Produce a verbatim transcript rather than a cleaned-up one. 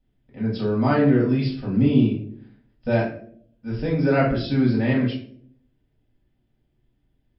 And it's a reminder, at least for me, that the things that I pursue as an amateur